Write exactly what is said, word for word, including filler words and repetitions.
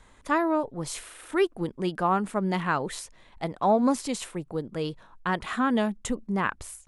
Tyrell was frequently gone from the house, and almost as frequently Aunt Hannah took naps.